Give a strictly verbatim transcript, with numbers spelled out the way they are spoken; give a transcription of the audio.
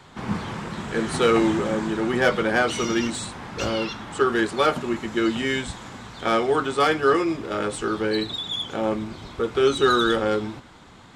And so, um, you know, we happen to have some of these uh, surveys left that we could go use, uh, or design your own uh, survey. Um, but those are um,